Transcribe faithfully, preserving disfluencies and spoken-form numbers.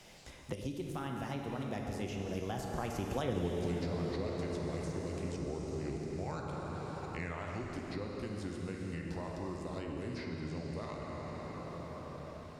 that he can find value at the running back position with a less pricey player than what John Judkins, I feel like he's worth the mark, and I hope that Judkins is making a proper evaluation of his own value.